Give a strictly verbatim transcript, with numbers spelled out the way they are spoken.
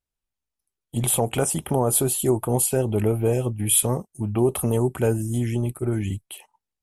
Ils sont classiquement associés aux cancers de l'ovaire, du sein ou d'autres néoplasies gynécologiques.